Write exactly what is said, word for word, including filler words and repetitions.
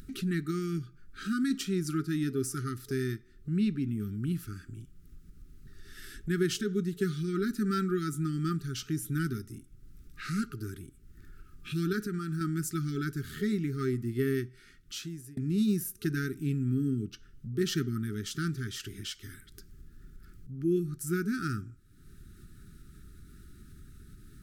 یک نگاه همه چیز رو تا یه دو سه هفته میبینی و میفهمی. نوشته بودی که حالت من رو از نامم تشخیص ندادی. حق داری. حالت من هم مثل حالت خیلی های دیگه چیزی نیست که در این موج بشه با نوشتن تشریحش کرد. بهت زده ام.